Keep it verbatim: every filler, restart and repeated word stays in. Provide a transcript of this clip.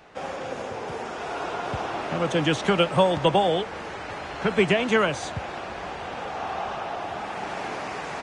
Everton just couldn't hold the ball. Could be dangerous.